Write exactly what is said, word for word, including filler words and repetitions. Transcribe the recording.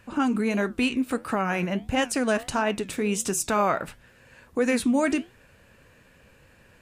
hungry and are beaten for crying, and pets are left tied to trees to starve. Where there's more de-